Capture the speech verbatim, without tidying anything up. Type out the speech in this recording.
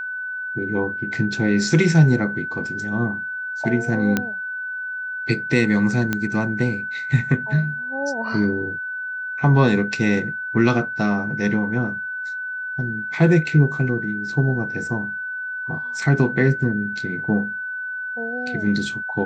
여기 근처에 수리산이라고 있거든요. 수리산이 어, 백대 명산이기도 한데, 어, 그, 한번 이렇게 올라갔다 내려오면 한 팔백 킬로칼로리 소모가 돼서 막 살도 빼는 길이고, 어. 기분도 좋고,